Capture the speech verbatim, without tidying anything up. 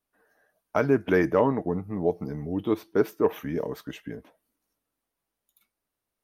Alle Play-Down-Runden wurden im Modus Best of Three ausgespielt.